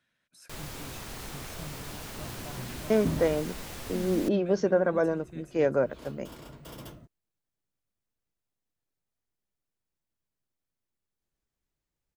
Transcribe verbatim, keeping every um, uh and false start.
Entendo. E, e você tá trabalhando com o que agora também?